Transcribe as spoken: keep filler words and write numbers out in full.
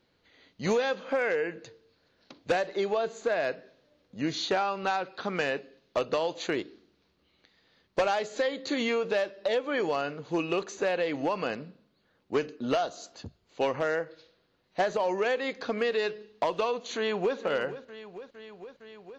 You have heard that it was said, you shall not commit adultery. But I say to you that everyone who looks at a woman with lust for her has already committed adultery with her